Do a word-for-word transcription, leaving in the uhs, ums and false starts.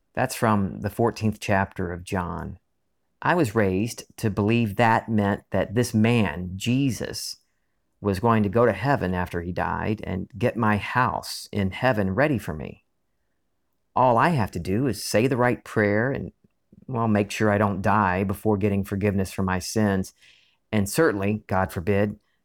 That's from the fourteenth chapter of John. I was raised to believe that meant that this man, Jesus, was going to go to heaven after he died and get my house in heaven ready for me. All I have to do is say the right prayer and, well, make sure I don't die before getting forgiveness for my sins, and certainly, God forbid,